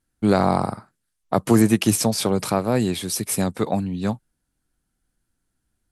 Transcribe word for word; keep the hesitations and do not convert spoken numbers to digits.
à, à poser des questions sur le travail et je sais que c'est un peu ennuyant.